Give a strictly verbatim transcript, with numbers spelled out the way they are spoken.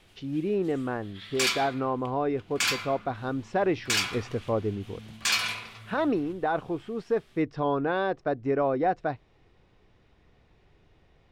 شیرین من که در نامه‌های خود خطاب به همسرشون استفاده می‌برد. همین در خصوص فطانت و درایت و